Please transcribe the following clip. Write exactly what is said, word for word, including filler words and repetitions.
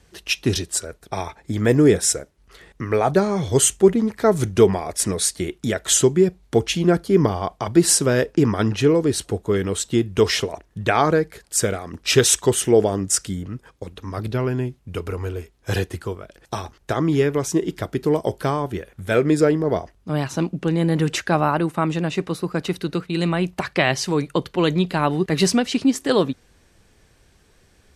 čtyřicet a jmenuje se Mladá hospodyňka v domácnosti, jak sobě počínati má, aby své i manželovi spokojenosti došla. Dárek dcerám českoslovanským od Magdaleny Dobromily Retykové. A tam je vlastně i kapitola o kávě. Velmi zajímavá. No já jsem úplně nedočkavá. Doufám, že naši posluchači v tuto chvíli mají také svoji odpolední kávu, takže jsme všichni styloví.